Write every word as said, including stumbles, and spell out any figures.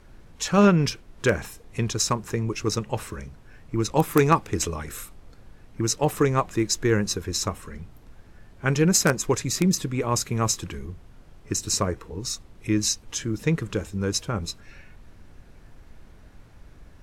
turned death into something which was an offering. He was offering up his life. He was offering up the experience of his suffering. And in a sense, what he seems to be asking us to do, his disciples, is to think of death in those terms.